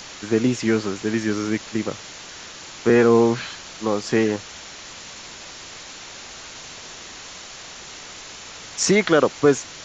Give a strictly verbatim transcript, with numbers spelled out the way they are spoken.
Es delicioso, es delicioso ese clima. Pero, uf, no sé. Sí, claro, pues